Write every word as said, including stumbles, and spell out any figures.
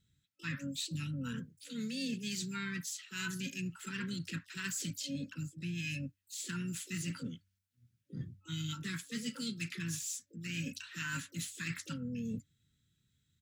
Bibles Noah. For me, these words have the incredible capacity of being so physical. Uh, they're physical because they have effect on me.